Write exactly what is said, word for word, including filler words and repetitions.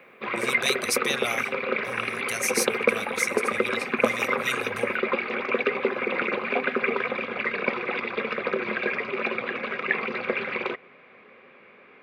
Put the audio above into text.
Vi vill bägge spela eh, ganska snabbt och aggressivt. Vi vill, vi vill vinna boll.